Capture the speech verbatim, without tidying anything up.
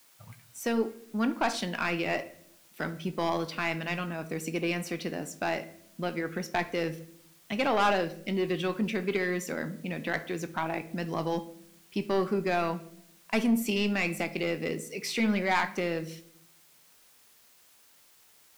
So one question I get from people all the time, and I don't know if there's a good answer to this, but love your perspective. I get a lot of individual contributors or, you know, directors of product, mid-level people who go, I can see my executive is extremely reactive.